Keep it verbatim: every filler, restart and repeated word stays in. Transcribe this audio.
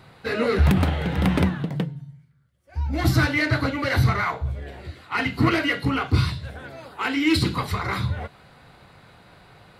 Haleluya. Musa alienda kwa nyumba ya Farao. Alikula vyakula pale. Aliishi kwa Farao.